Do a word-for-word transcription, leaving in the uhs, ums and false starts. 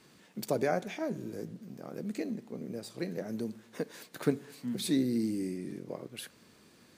بطبيعه الحال يمكن يكونوا ناس اخرين اللي عندهم تكون ماشي